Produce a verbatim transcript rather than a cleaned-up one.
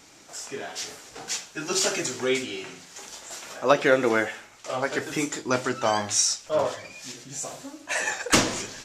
Let's get out here. It looks like it's radiating. I like your underwear. I like your pink leopard thongs. Oh, okay. You saw them?